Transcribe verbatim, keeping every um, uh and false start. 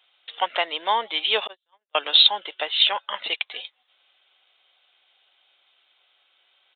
Spontanément, des vies ressemblent dans le sang des patients infectés.